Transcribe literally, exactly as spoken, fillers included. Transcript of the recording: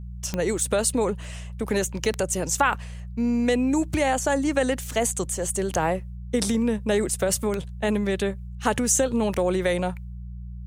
så naivt spørgsmål. Du kan næsten gætte dig til hans svar. Men nu bliver jeg så alligevel lidt fristet til at stille dig et lignende naivt spørgsmål. Anne-Mette, har du selv nogle dårlige vaner?